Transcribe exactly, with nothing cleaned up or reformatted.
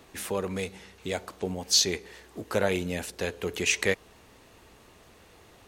formy, jak pomoci Ukrajině v této těžké